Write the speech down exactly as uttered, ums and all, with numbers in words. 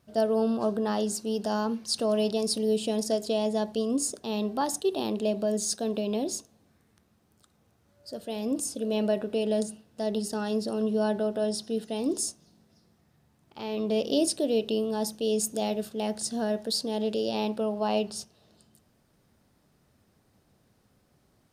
The ROM organized with the storage and solutions such as a pins and basket and labels containers. So friends, remember to tell us the designs on your daughter's preference and is creating a space that reflects her personality and provides